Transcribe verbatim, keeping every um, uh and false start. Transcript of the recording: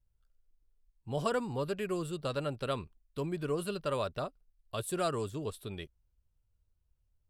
మొహర్రం మొదటి రోజు తదనంతరం తొమ్మిది రోజుల తరువాత అశురా రోజు వస్తుంది.